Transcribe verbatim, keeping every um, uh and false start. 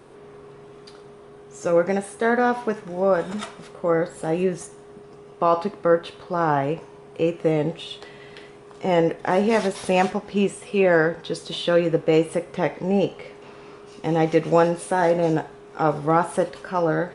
So we're going to start off with wood, of course. I use Baltic birch ply, eighth inch. And I have a sample piece here just to show you the basic technique. And I did one side in a russet color